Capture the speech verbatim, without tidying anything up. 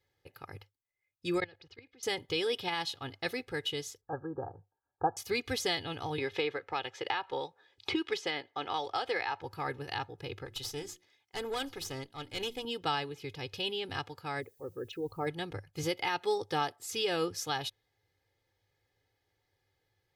card. You earn up to three percent daily cash on every purchase every day. That's three percent on all your favorite products at Apple, two percent on all other Apple Card with Apple Pay purchases, and one percent on anything you buy with your titanium Apple Card or virtual card number. Visit apple dot co slash